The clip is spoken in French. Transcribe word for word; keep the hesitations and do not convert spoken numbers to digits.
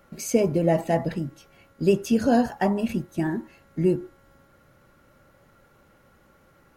Au succès de la fabrique, les tireurs américains le